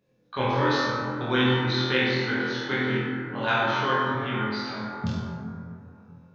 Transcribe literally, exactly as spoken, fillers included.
Conversely, a wave whose phase drifts quickly will have a short coherence time.